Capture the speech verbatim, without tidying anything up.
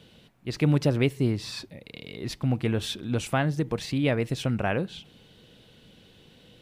Y es que muchas veces es como que los, los fans de por sí a veces son raros.